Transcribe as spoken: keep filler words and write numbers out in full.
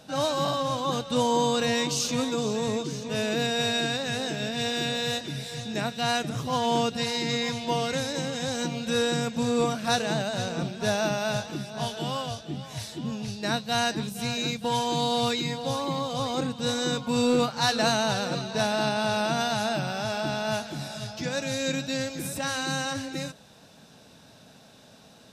دور شلوغه نقد خادم بارنده بو حرم ده آقا نقدر زیبایی وارده بو علم ده görürdüm sahne